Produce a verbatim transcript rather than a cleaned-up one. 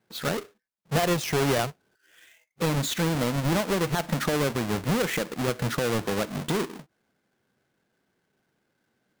right? That is true, yeah. In streaming, you don't really have control over your viewership, but you have control over what you do.